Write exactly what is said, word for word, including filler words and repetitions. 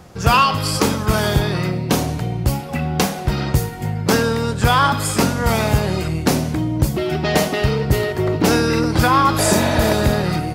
Drops of rain, little drops of rain, little drops of rain.